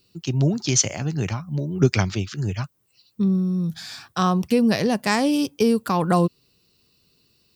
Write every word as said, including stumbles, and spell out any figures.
Kim muốn chia sẻ với người đó, muốn được làm việc với người đó. Ừm, um, Kim nghĩ là cái yêu cầu đầu